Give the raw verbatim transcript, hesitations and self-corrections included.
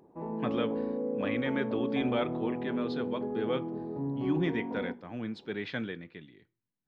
मतलब महीने में दो तीन बार खोल के मैं उसे वक्त बेवक्त यूं ही देखता रहता हूँ इंस्पिरेशन लेने के लिए।